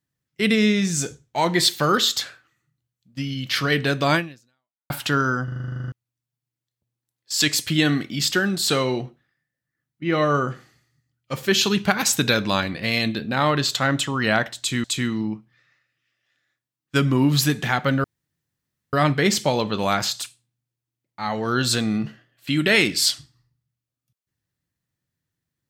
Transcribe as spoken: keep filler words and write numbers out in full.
It is August first. The trade deadline is after six p.m. Eastern, so we are officially past the deadline, and now it is time to react to, to the moves that happened around baseball over the last hours and few days.